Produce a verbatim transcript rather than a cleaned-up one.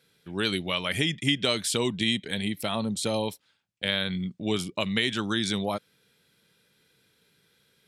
really well. Like he he dug so deep and he found himself and was a major reason why